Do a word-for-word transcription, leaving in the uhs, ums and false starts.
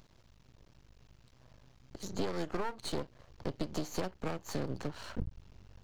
сделай громче на пятьдесят процентов